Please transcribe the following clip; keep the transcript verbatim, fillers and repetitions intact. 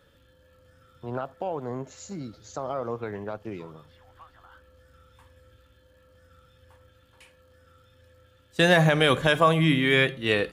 你拿爆能器上二楼和人家队友吗？现在还没有开放预约，也